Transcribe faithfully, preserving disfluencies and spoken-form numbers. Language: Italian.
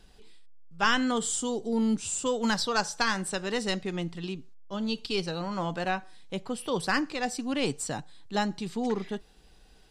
vanno su, un so, una sola stanza, per esempio, mentre lì ogni chiesa con un'opera è costosa, anche la sicurezza, l'antifurto.